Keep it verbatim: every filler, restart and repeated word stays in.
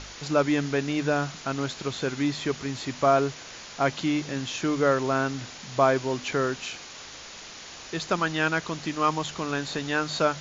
la bienvenida a nuestro servicio principal aquí en Sugar Land Bible Church. Esta mañana continuamos con la enseñanza